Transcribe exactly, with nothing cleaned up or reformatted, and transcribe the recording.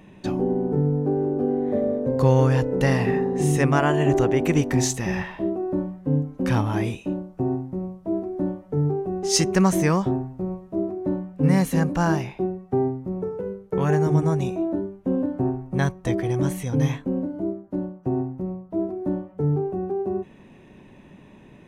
こうやって迫られるとビクビクしてかわいい。知ってますよねえ先輩、俺のものになってくれますよね。